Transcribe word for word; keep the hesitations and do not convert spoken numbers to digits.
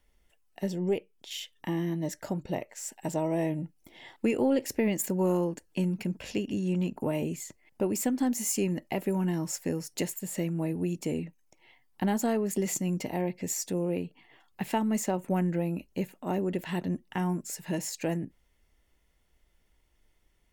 as rich and as complex as our own. We all experience the world in completely unique ways, but we sometimes assume that everyone else feels just the same way we do. And as I was listening to Erica's story, I found myself wondering if I would have had an ounce of her strength